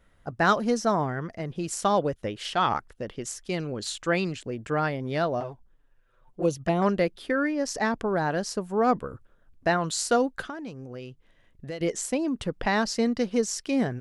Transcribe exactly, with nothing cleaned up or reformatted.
about his arm, and he saw with a shock that his skin was strangely dry and yellow, was bound a curious apparatus of rubber, bound so cunningly that it seemed to pass into his skin